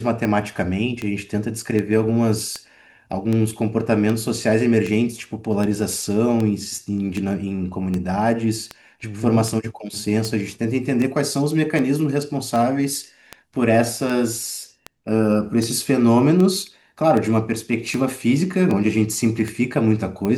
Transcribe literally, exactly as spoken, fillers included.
matematicamente, a gente tenta descrever algumas, alguns comportamentos sociais emergentes, tipo polarização em, em, dina- em comunidades, tipo Uhum. formação de consenso. A gente tenta entender quais são os mecanismos responsáveis por essas, ah, por esses fenômenos, claro, de uma perspectiva física, onde a gente simplifica muita coisa.